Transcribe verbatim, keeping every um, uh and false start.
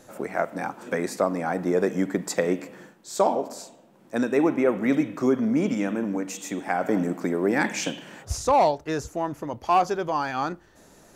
we have now, based on the idea that you could take salts and that they would be a really good medium in which to have a nuclear reaction. Salt is formed from a positive ion